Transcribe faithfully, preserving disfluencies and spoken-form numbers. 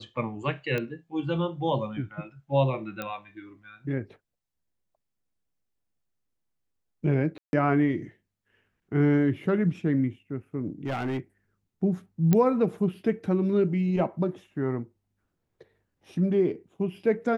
bana uzak geldi. O yüzden ben bu alana yöneldim. Bu alanda devam ediyorum yani. Evet. Evet. Yani e, şöyle bir şey mi istiyorsun? Yani bu bu arada full stack tanımını bir yapmak istiyorum. Şimdi full stack'ten